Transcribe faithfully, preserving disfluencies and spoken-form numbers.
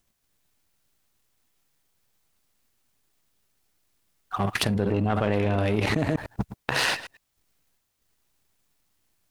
Option तो देना पड़ेगा भाई।